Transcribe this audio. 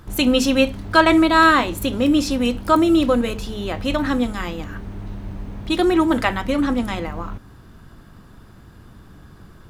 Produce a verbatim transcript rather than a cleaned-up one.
สิ่งมีชีวิตก็เล่นไม่ได้สิ่งไม่มีชีวิตก็ไม่มีบนเวทีอ่ะพี่ต้องทำยังไงอ่ะพี่ก็ไม่รู้เหมือนกันนะพี่ต้องทำยังไงแล้วอ่ะ